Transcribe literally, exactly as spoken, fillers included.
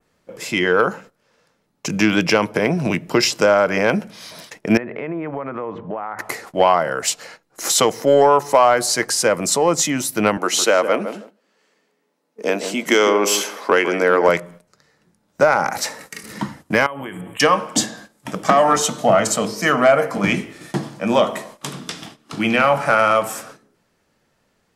here to do the jumping. We push that in, and then any one of those black wires. So four, five, six, seven. So let's use the number seven. seven. And he goes right in there like that. Now we've jumped the power supply, so theoretically, and look, we now have